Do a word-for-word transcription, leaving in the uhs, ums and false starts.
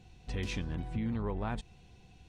and funeral apps.